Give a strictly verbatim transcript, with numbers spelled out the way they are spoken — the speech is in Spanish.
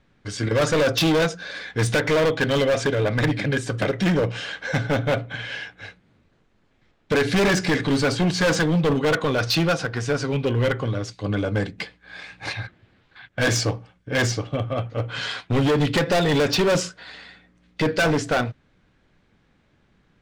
Si le vas a las Chivas, está claro que no le vas a ir al América en este partido. ¿Prefieres que el Cruz Azul sea segundo lugar con las Chivas a que sea segundo lugar con las con el América? Eso, eso. Muy bien, ¿y qué tal? ¿Y las Chivas qué tal están?